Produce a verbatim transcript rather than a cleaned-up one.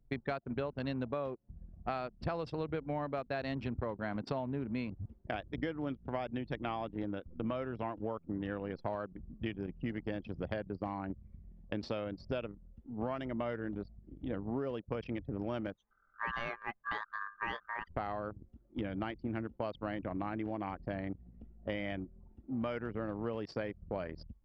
We've got them built and in the boat. Uh, tell us a little bit more about that engine program. It's all new to me. Uh, the Goodwins provide new technology, and the, the motors aren't working nearly as hard due to the cubic inches, the head design. And so instead of running a motor and just, you know, really pushing it to the limits, power, you know, nineteen hundred plus range on ninety-one octane, and motors are in a really safe place.